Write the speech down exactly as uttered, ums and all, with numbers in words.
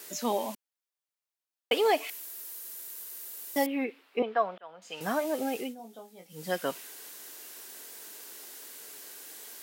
没错，因为再去运动中心，然后因为因为运动中心的停车格